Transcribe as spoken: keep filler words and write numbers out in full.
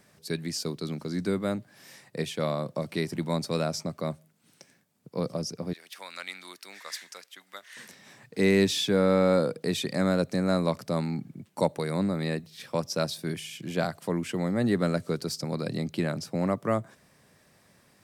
hogy visszautazunk az időben, és a, a két ribancvadásznak a, az, hogy, hogy honnan indultunk, azt mutatjuk be. És, és emellett én laktam Kapolyon, ami egy hatszáz fős zsákfalu Somogy megyében, leköltöztem oda egy ilyen kilenc hónapra.